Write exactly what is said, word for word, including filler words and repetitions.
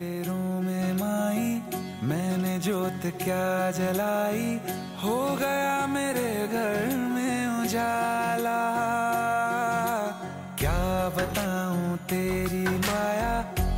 पैरों में माई मैंने जोत क्या जलाई, हो गया मेरे घर में उजाला। क्या बताऊं तेरी माया